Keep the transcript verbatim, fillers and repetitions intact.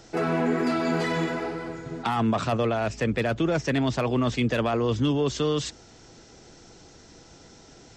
Han bajado las temperaturas, tenemos algunos intervalos nubosos.